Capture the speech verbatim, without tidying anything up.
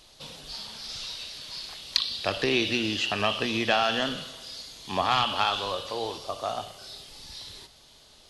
ततेति सनकई राजन महाभागवतोर्भक।